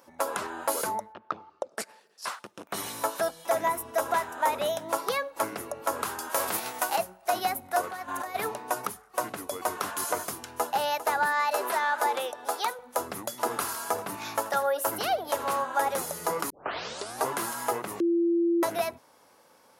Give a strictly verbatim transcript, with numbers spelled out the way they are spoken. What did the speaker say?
Тут у нас столпотворение. Это я столпотворю. Это варится варенье. То есть я его варю.